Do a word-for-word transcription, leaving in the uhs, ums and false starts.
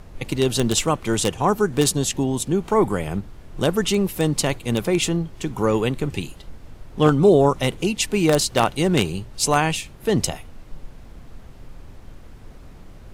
Executives and disruptors at Harvard Business School's new program, Leveraging FinTech Innovation to Grow and Compete. Learn more at hbs.me slash fintech.